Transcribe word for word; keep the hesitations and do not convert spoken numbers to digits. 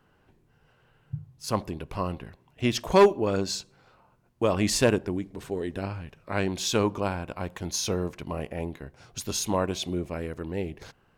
Something to ponder. His quote was, well, he said it the week before he died, "I am so glad I conserved my anger. It was the smartest move I ever made."